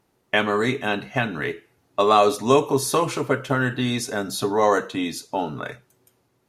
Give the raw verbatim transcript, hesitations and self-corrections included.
Emory and Henry allows local social fraternities and sororities only.